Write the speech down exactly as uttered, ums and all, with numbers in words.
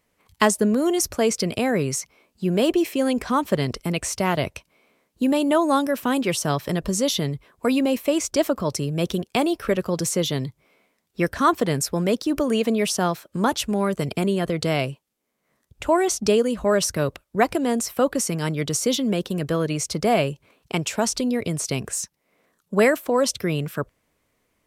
As the moon is placed in Aries, you may be feeling confident and ecstatic. You may no longer find yourself in a position where you may face difficulty making any critical decision. Your confidence will make you believe in yourself much more than any other day. Taurus Daily Horoscope recommends focusing on your decision-making abilities today and trusting your instincts. Wear forest green for